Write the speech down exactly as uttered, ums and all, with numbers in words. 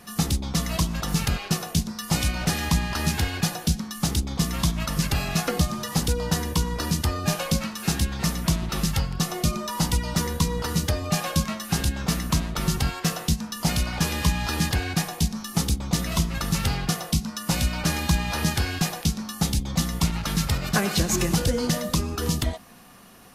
I just can't think